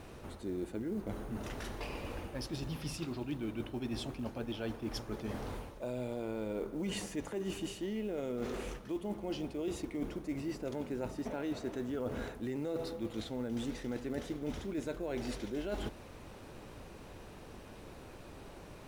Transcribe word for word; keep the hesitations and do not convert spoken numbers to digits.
C'était fabuleux, quoi. Est-ce que c'est difficile aujourd'hui de, de trouver des sons qui n'ont pas déjà été exploités ? euh, Oui, c'est très difficile, euh, d'autant que moi j'ai une théorie, c'est que tout existe avant que les artistes arrivent, c'est-à-dire les notes, de toute façon la musique c'est mathématique, donc tous les accords existent déjà.